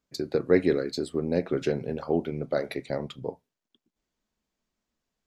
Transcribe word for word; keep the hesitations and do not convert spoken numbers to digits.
that regulators were negligent in holding the bank accountable.